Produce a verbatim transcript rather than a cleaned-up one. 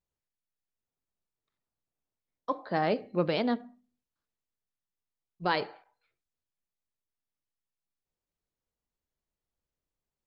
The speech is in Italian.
Ok, va bene. Vai.